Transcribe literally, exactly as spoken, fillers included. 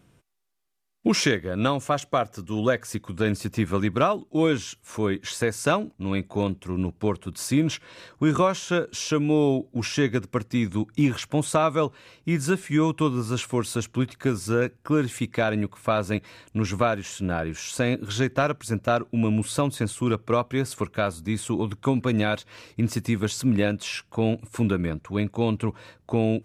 O Chega não faz parte do léxico da Iniciativa Liberal. Hoje foi exceção, no encontro no Porto de Sines. Rui Rocha chamou o Chega de partido irresponsável e desafiou todas as forças políticas a clarificarem o que fazem nos vários cenários, sem rejeitar apresentar uma moção de censura própria, se for caso disso, ou de acompanhar iniciativas semelhantes com fundamento. O encontro com